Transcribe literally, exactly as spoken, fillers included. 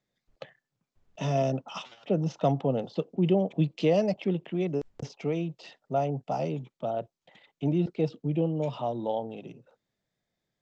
And after this component, so we don't, we can actually create a straight line pipe, but in this case, we don't know how long it is.